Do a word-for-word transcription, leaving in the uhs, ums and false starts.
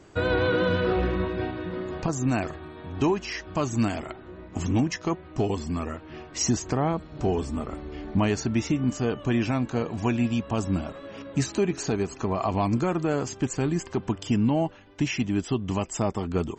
Познер. Дочь Познера. Внучка Познера. Сестра Познера. Моя собеседница – парижанка Валерий Познер. Историк советского авангарда, специалистка по кино тысяча девятьсот двадцатых годов.